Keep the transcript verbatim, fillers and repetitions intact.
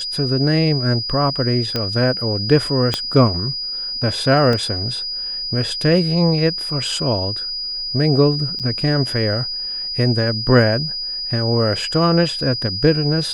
to the name and properties of that odoriferous gum, the Saracens, mistaking it for salt, mingled the camphor in their bread, and were astonished at the bitterness